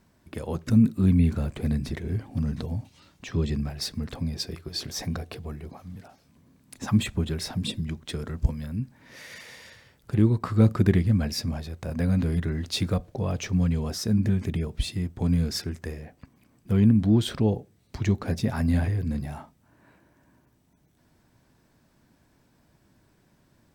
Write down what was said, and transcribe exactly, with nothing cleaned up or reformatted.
이게 어떤 의미가 되는지를 오늘도 주어진 말씀을 통해서 이것을 생각해 보려고 합니다. 삼십오 절 삼십육 절을 보면 그리고 그가 그들에게 말씀하셨다. 내가 너희를 지갑과 주머니와 샌들들이 없이 보내었을 때 너희는 무엇으로 부족하지 아니하였느냐?